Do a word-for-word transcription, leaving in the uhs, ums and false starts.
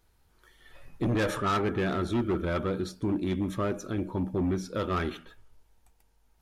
In der Frage der Asylbewerber ist nun ebenfalls ein Kompromiss erreicht.